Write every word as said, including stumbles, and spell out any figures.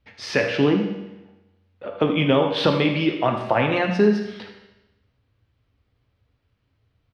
sexually, uh, you know, some maybe on finances.